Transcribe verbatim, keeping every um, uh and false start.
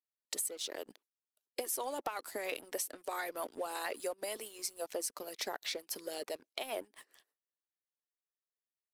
decision. It's all about creating this environment where you're merely using your physical attraction to lure them in,